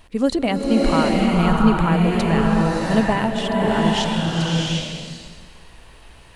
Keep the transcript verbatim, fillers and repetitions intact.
He looked at Anthony Pye, and Anthony Pye looked back, unabashed and unashamed.